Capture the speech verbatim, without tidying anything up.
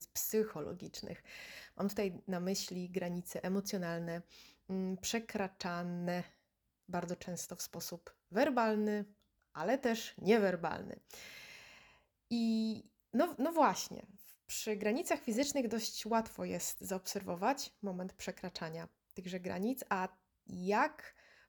psychologicznych. Mam tutaj na myśli granice emocjonalne, przekraczane bardzo często w sposób werbalny, ale też niewerbalny. I no, no właśnie, przy granicach fizycznych dość łatwo jest zaobserwować moment przekraczania tychże granic, a jak